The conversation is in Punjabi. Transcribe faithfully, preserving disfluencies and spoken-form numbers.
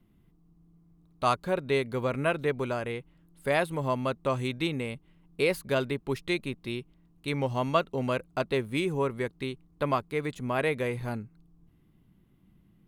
ਤਾਖਰ ਦੇ ਗਵਰਨਰ ਦੇ ਬੁਲਾਰੇ ਫੈਜ਼ ਮੁਹੰਮਦ ਤੌਹੀਦੀ ਨੇ ਇਸ ਗੱਲ ਦੀ ਪੁਸ਼ਟੀ ਕੀਤੀ ਕਿ ਮੁਹੰਮਦ ਉਮਰ ਅਤੇ ਵੀਹ ਹੋਰ ਵਿਅਕਤੀ ਧਮਾਕੇ ਵਿੱਚ ਮਾਰੇ ਗਏ ਹਨ।